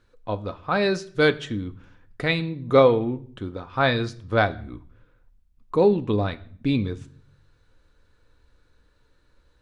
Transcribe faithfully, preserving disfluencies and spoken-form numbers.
Of the highest virtue came gold to the highest value. Gold like beameth